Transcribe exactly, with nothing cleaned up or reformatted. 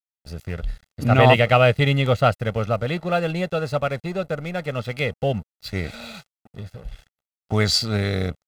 Es decir, esta no. peli que acaba de decir Íñigo Sastre, pues la película del nieto desaparecido termina que no sé qué, ¡pum! Sí. Pues eh,